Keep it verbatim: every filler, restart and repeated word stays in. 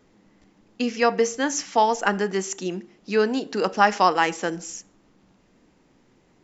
if your business falls under this scheme you will need to apply for a licence